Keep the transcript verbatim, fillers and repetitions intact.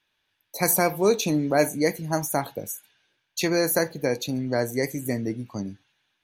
تصور چنین وضعیتی هم سخت است، چه برسد که در چنین وضعیتی زندگی کنی.